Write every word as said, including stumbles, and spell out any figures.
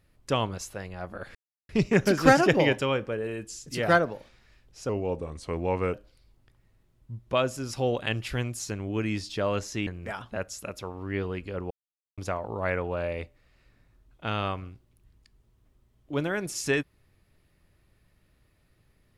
dumbest thing ever. It's incredible. A toy, but it's, it's yeah. incredible. So well done. So I love it. Buzz's whole entrance and Woody's jealousy, and yeah. that's that's a really good one. Comes out right away. Um, when they're in Sid,